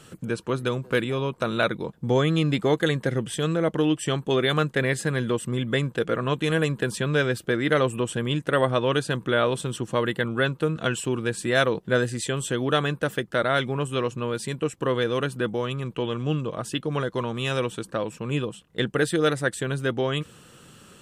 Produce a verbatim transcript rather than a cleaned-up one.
después de un periodo tan largo. Boeing indicó que la interrupción de la producción podría mantenerse en el dos mil veinte, pero no tiene la intención de despedir a los doce mil trabajadores empleados en su fábrica en Renton, al sur de Seattle. La decisión seguramente afectará a algunos de los novecientos proveedores de Boeing en todo el mundo, así como la economía de los Estados Unidos. El precio de las acciones de Boeing